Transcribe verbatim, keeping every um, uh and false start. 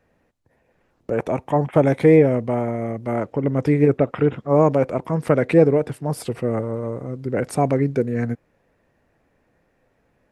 بقت ارقام فلكيه ب... ب... كل ما تيجي تقرير اه بقت ارقام فلكيه دلوقتي في مصر، فدي بقت صعبه جدا يعني.